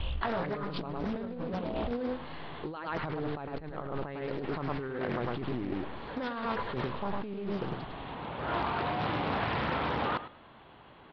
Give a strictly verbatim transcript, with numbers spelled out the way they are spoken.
I don't know, like having a flight attendant on the plane that will come through and like give you snacks and coffees and